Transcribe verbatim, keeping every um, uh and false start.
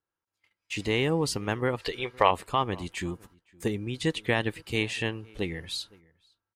Judeo was a member of the improv comedy troupe The Immediate Gratification Players.